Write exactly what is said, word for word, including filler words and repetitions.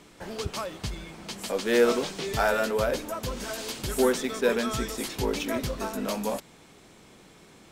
Available island-wide. four six seven, six six four three is the number.